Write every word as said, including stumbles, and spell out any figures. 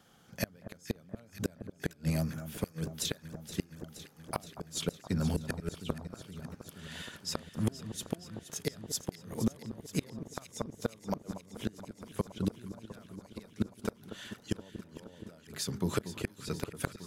En vecka senare i den utbildningen för trettio arbetslösa inom hotell- och restaurang. Så vårdspåret är ett spår. Och där är det insatsanställd man har flygat för sig. Då blir man gärna helt luften. Jag var där liksom på sjukhuset.